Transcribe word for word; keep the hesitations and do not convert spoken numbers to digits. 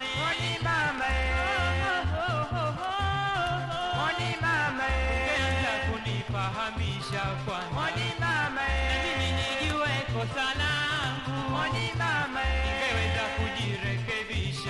Money mama, money mama, ungeweza kunifahamisha kwanza. Money mama, mimi nijue kosa langu. Money mama, ungeweza kujirekebisha.